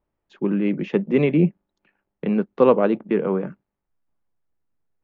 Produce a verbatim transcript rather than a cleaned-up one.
واللي بيشدني ليه ان الطلب عليه كبير قوي يعني.